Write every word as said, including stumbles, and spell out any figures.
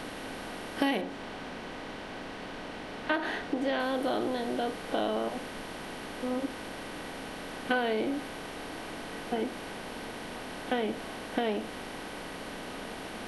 はい。あ、じゃあ残念だった。うん、はい。はい。はい。はい。